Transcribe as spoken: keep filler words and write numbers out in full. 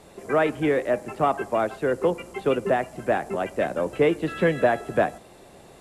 right here at the top of our circle, sort of back to back, like that, okay? Just turn back to back.